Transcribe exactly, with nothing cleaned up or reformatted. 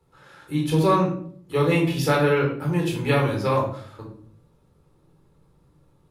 이 조선 연예인 비사를 하며 준비하면서